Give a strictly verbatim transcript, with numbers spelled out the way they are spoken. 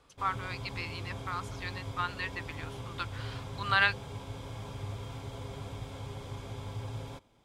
Parlıyor gibi yine Fransız yönetmenleri de biliyorsundur. Bunlara